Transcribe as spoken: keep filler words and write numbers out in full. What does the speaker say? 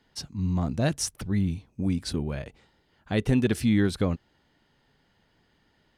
It's a month. That's three weeks away. I attended a few years ago.